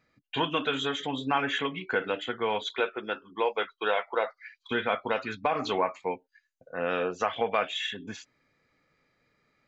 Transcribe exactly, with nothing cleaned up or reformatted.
Trudno też zresztą znaleźć logikę, dlaczego sklepy meblowe, które akurat, w których akurat jest bardzo łatwo e, zachować dystans,